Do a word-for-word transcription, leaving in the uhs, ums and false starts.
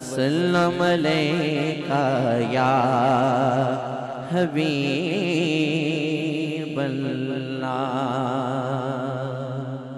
वसल्लम अलैका या हबीबल्लाह।